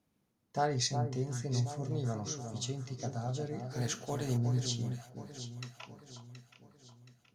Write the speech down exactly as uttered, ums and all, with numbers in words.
Tali sentenze non fornivano sufficienti cadaveri alle scuole di medicina.